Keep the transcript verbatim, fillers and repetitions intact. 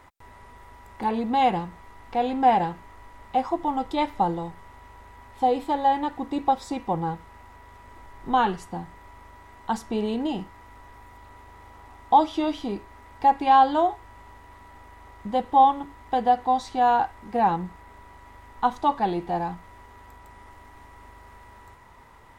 Καλημέρα, καλημέρα. Έχω πονοκέφαλο. Θα ήθελα ένα κουτί παυσίπονα. Μάλιστα. Ασπιρίνη? Όχι, όχι. Κάτι άλλο? Ντεπών πεντακόσια γκραμ. Αυτό καλύτερα.